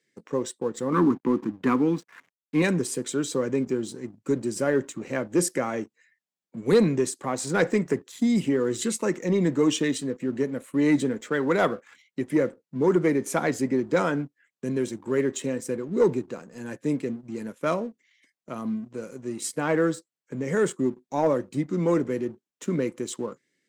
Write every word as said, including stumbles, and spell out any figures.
a pro sports owner with both the Devils and the Sixers. So I think there's a good desire to have this guy win this process. And I think the key here is just like any negotiation, if you're getting a free agent, a trade, whatever, if you have motivated sides to get it done, then there's a greater chance that it will get done. And I think in the N F L, um, the, the Snyders and the Harris Group all are deeply motivated to make this work.